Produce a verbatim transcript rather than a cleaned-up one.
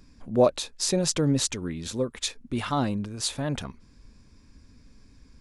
What sinister mysteries lurked behind this phantom?